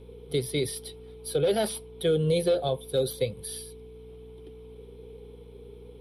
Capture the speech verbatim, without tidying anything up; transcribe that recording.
desist. So let us do neither of those things.